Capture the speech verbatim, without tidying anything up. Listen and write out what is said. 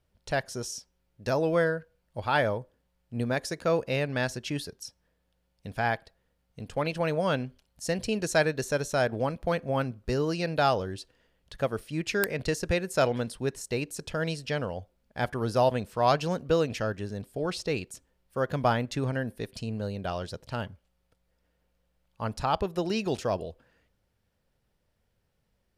Texas, Delaware, Ohio, New Mexico, and Massachusetts. In fact, in twenty twenty-one, Centene decided to set aside one point one billion dollars to cover future anticipated settlements with states' attorneys general after resolving fraudulent billing charges in four states for a combined two hundred fifteen million dollars at the time. On top of the legal trouble,